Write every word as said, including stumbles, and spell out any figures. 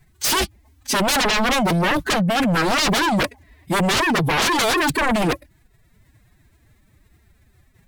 C, சென்னையில வாங்குற இந்த லோக்கல் பீர் நல்லாவே இல்லை. என்னால இந்த வாயிலே நிற்க முடியல.